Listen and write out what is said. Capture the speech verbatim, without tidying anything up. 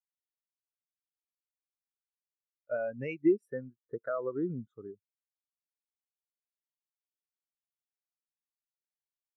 Ee, neydi? Sen tekrar alabilir miyim soruyu?